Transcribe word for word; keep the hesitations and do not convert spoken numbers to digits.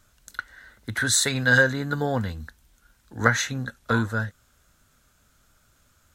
It was seen early in the morning, rushing over